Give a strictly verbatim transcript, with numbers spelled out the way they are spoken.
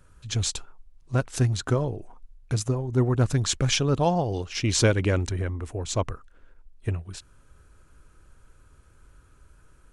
Just let things go, as though there were nothing special at all, she said again to him before supper, in a whisper.